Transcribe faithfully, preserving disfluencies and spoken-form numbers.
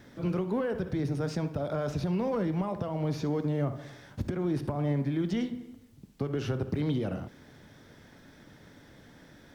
Другое, эта песня совсем, совсем новая, и мало того, мы сегодня ее впервые исполняем для людей, то бишь это премьера.